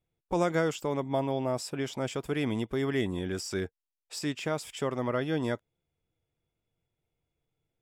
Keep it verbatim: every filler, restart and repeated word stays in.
Полагаю, что он обманул нас лишь насчет времени появления лисы. Сейчас в Черном районе